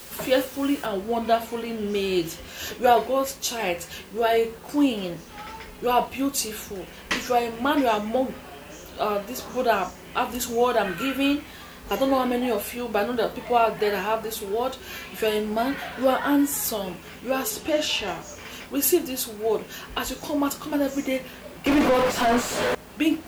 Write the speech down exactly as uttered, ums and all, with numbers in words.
fearfully and wonderfully made. You are God's child. You are a queen. You are beautiful. If you are a man, you are among uh, these people that have this word I'm giving. I don't know how many of you, but I know there are people out there that have this word. If you are a man, you are handsome. You are special. Receive this word as you come out, come out every day, giving God thanks, being